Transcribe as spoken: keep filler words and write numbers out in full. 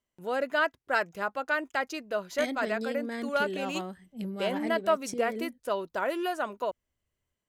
वर्गांत प्राध्यापकान ताची दहशतवाद्याकडेन तुळा केली तेन्ना तो विद्यार्थी चवताळिल्लो सामको.